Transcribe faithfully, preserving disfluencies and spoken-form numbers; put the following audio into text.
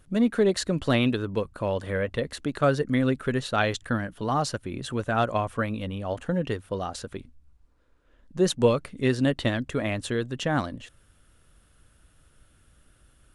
Many critics complained of the book called Heretics because it merely criticized current philosophies without offering any alternative philosophy. This book is an attempt to answer the challenge.